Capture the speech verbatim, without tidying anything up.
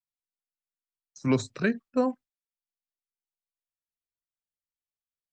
Sullo stretto?